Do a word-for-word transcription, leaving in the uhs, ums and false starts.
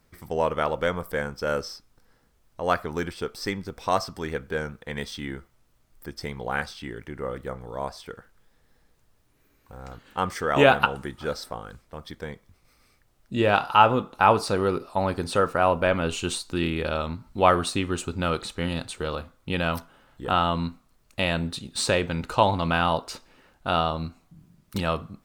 of a lot of Alabama fans, as a lack of leadership seems to possibly have been an issue for the team last year due to a young roster. Uh, I'm sure Alabama yeah, I, will be just fine, don't you think? Yeah, I would I would say really only concern for Alabama is just the um, wide receivers with no experience, really, you know, yeah. um, and Saban calling them out, um, you know,